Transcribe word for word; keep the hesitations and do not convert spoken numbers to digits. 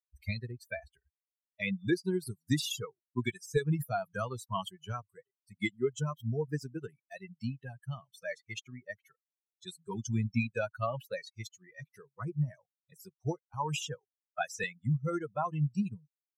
candidates faster. And listeners of this show will get a seventy-five dollars sponsored job credit to get your jobs more visibility at Indeed.com slash History Extra. Just go to Indeed.com slash History Extra right now and support our show by saying you heard about Indeed on